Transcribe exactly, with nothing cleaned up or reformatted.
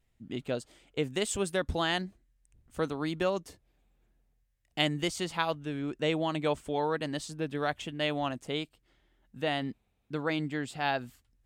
Because if this was their plan for the rebuild, and this is how the, they want to go forward, and this is the direction they want to take, then the Rangers have